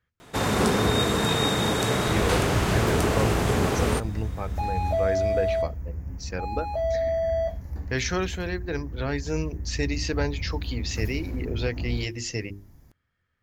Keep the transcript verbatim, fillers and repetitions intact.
Zaten bunun farkındayım. Ryzen beş var benim bilgisayarımda. Ya şöyle söyleyebilirim. Ryzen serisi bence çok iyi bir seri. Özellikle yedi seri